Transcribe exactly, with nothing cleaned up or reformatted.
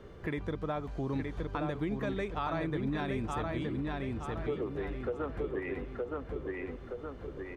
கிடைத்திருப்பதாக கூறும் அந்த விண்கல்லை ஆராய்ந்த விஞ்ஞானியின் விஞ்ஞானியின் செவ்வி